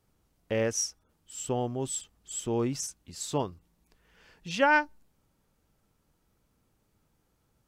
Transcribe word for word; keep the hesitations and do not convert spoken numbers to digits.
es, somos, sois e son. Já